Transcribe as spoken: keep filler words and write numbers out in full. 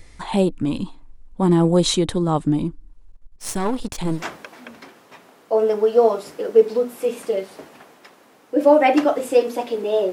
hate me when I wish you to love me. So he tended. Only with yours, it'll be blood sisters. We've already got the same second name.